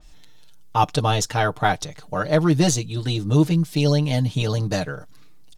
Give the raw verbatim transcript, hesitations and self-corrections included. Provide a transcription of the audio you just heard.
Optimize Chiropractic, where every visit you leave moving, feeling, and healing better.